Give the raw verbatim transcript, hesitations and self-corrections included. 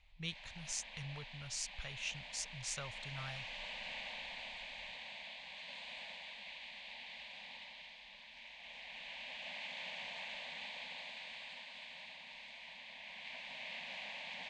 meekness, inwardness, patience, and self-denial.